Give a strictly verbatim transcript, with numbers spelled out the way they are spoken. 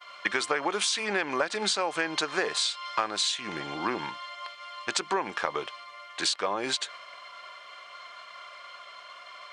because they would have seen him let himself into this unassuming room. It's a broom cupboard, disguised